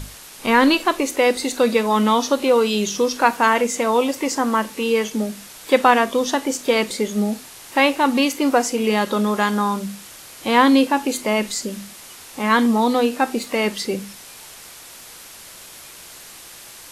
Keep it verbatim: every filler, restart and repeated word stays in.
Εάν είχα πιστέψει στο γεγονός ότι ο Ιησούς καθάρισε όλες τις αμαρτίες μου και παρατούσα τις σκέψεις μου, θα είχα μπει στην Βασιλεία των Ουρανών. Εάν είχα πιστέψει, εάν μόνο είχα πιστέψει.